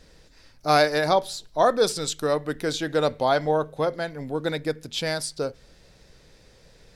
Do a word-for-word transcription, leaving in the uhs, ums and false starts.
Uh, it helps our business grow because you're going to buy more equipment, and we're going to get the chance to